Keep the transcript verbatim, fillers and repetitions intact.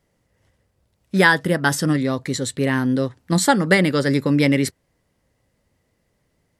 Gli altri abbassano gli occhi sospirando. Non sanno bene cosa gli conviene rispondere.